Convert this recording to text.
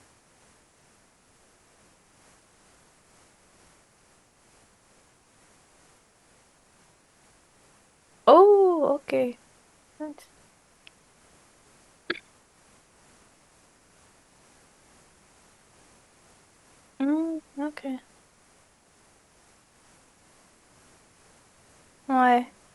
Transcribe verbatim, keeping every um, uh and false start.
Oh, ok. Hmm, ok. Ouais.